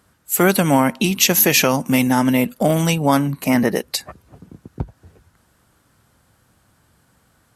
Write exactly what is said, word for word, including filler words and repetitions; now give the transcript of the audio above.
Furthermore, each official may nominate only one candidate.